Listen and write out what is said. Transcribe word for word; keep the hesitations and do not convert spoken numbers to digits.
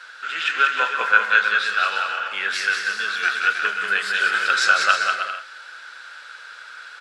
Gdzieś głęboko we mnie zostało i jestem niezwykle dumny, że ta sala